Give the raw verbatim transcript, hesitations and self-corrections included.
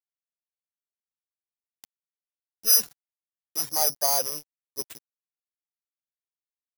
This is my body, which is